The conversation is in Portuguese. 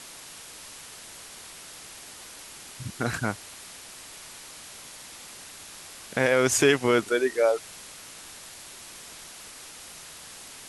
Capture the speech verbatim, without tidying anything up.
É, eu sei, pô, tá ligado.